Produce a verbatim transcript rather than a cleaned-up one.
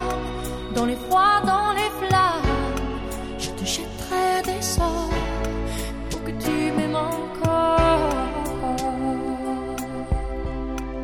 Dans les froids, dans les flammes, je te jetterai des sorts pour que tu m'aimes encore.